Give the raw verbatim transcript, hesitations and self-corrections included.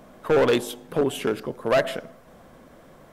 correlates post-surgical correction.